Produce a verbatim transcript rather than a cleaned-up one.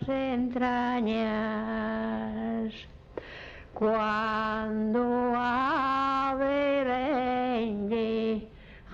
entrañas, cuando a ver